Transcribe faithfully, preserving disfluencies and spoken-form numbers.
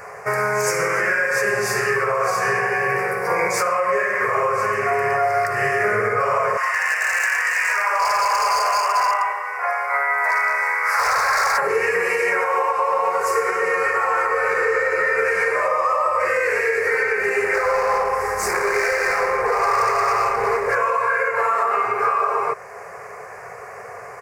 주의 진실하신 공창에까지 이르나이다. 하나님이여 주의 나를 높이 들리며 주의 영광